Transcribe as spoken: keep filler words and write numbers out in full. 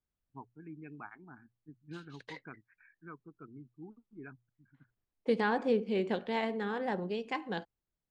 học nó đi nhân bản mà, nó đâu có cần nó đâu có cần nghiên cứu gì đâu. Thì đó thì thì thật ra nó là một cái cách mà